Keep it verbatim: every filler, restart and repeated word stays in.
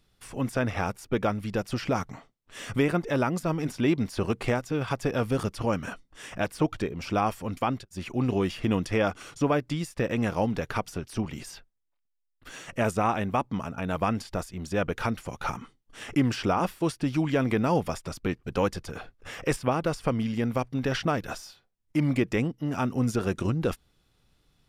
und sein Herz begann wieder zu schlagen. Während er langsam ins Leben zurückkehrte, hatte er wirre Träume. Er zuckte im Schlaf und wandte sich unruhig hin und her, soweit dies der enge Raum der Kapsel zuließ. Er sah ein Wappen an einer Wand, das ihm sehr bekannt vorkam. Im Schlaf wusste Julian genau, was das Bild bedeutete. Es war das Familienwappen der Schneiders. Im Gedenken an unsere Gründer